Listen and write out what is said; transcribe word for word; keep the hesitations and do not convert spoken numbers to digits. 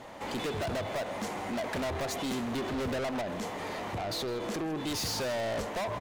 kita tak dapat nak kenal pasti dia punya dalaman. uh, So through this uh, talk